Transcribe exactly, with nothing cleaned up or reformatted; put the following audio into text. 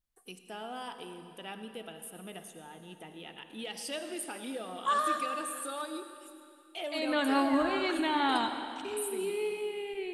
Estaba en trámite para hacerme la ciudadanía italiana y ayer me salió, así que ahora soy europea. ¡Enhorabuena! ¡Qué bien!